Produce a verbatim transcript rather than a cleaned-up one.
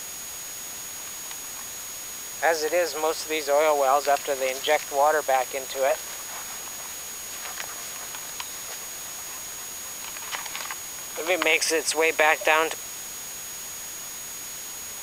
As it is, most of these oil wells, after they inject water back into it, if it makes its way back down to